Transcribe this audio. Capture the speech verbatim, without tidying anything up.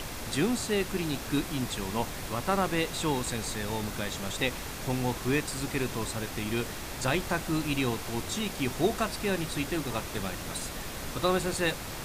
純正クリニック院長の渡辺翔先生をお迎えしまして、今後増え続けるとされている在宅医療と地域包括ケアについて伺ってまいります。渡辺先生、